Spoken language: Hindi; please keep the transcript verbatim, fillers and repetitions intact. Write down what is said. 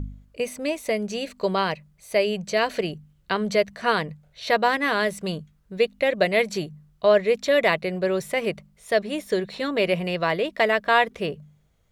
इसमें संजीव कुमार, सईद जाफ़री, अमजद खान, शबाना आज़मी, विक्टर बनर्जी और रिचर्ड एटनबरो सहित सभी सुर्खियों में रहने वाले कलाकार थे।